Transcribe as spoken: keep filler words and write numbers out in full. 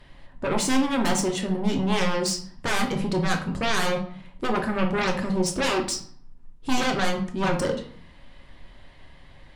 but receiving a message from the mutineers that, if he did not comply, they would come aboard and cut his throat, he at length yielded.